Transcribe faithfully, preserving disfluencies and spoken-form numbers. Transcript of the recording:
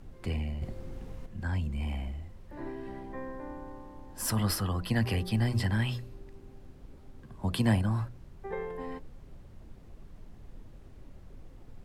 ってないね。そろそろ起きなきゃいけないんじゃない？起きないの？